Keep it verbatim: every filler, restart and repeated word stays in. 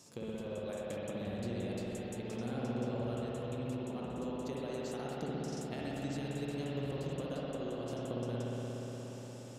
ke light papernya aja ya, dimana orang network ini merupakan blockchain layer satu N F T sensitif yang berfokus pada perluasan penggunaan